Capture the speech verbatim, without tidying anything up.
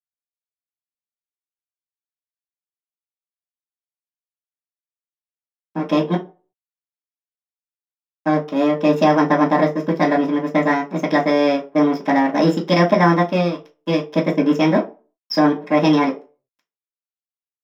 Ok, no, ok, ok, sí, aguanta, aguanta, resto escucharlo, a mí sí me gusta esa, esa clase de, de música, la verdad. Y sí creo que la banda que, que, que te estoy diciendo son re geniales.